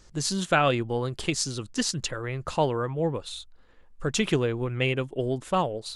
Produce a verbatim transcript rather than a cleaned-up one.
This is valuable in cases of dysentery and cholera morbus, particularly when made of old fowls.